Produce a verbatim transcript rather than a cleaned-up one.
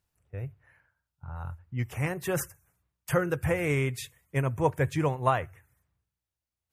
Okay? Uh, you can't just turn the page in a book that you don't like.